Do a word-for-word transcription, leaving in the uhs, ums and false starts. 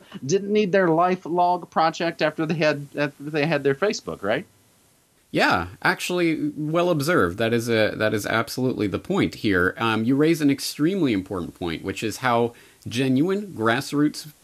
didn't need their life log project after they had after they had their Facebook, right? Yeah, actually, well observed. That is a that is absolutely the point here. Um, you raise an extremely important point, which is how genuine grassroots